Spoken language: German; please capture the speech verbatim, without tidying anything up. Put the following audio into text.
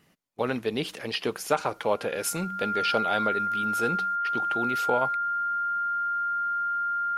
Wollen wir nicht ein Stück Sachertorte essen, wenn wir schon einmal in Wien sind? Schlug Toni vor.